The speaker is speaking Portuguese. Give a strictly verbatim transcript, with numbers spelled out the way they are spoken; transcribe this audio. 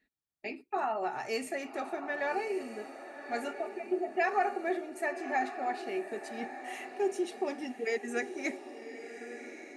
Nem fala. Esse aí teu foi melhor ainda. Mas eu tô feliz até agora com meus vinte e sete reais que eu achei, que eu tinha que eu tinha escondido eles aqui.